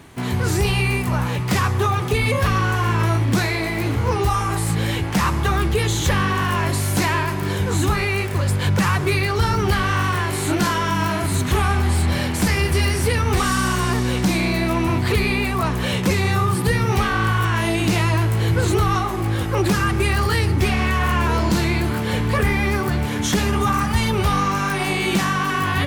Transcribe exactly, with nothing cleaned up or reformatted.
Зникла каптоньки ганьби, лос, каптоньки щастя, звиклость пробила нас насквозь. Сидит зима и мхлива, и вздымает знов два белых белых крылы, червоний мой.